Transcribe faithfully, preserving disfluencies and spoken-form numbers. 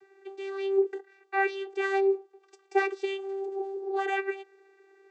Are you done touching whatever?